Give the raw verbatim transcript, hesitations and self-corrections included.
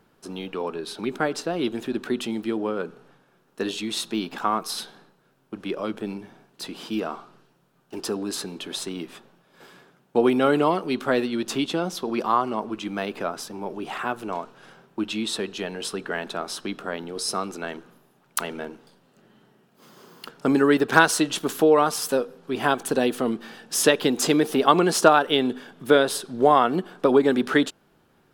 and new daughters. And we pray today, even through the preaching of your word, that as you speak, hearts would be open to hear and to listen, to receive. What we know not, we pray that you would teach us. What we are not, would you make us? And what we have not, would you so generously grant us? We pray in your Son's name. Amen. I'm going to read the passage before us that we have today from Second Timothy. I'm going to start in verse one, but we're going to be preaching